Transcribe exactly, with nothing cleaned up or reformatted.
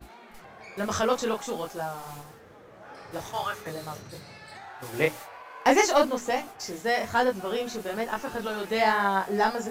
למחלות שלא קשורות לחורף ולמרפא. מעולה. אז יש עוד נושא, שזה אחד הדברים שבאמת אף אחד לא יודע למה זה